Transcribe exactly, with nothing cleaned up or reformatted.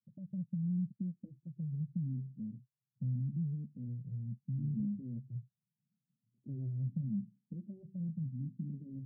essa consciência, essa conhecimento, é, é, é, é, é, é, é, é, é, é, é, é, é, é, é, é, é, é, é, é, é, é, é, é, é, é, é, é, é, é, é, é, é, é, é, é, é, é, é, é, é, é, é, é, é, é, é, é, é, é, é, é, é,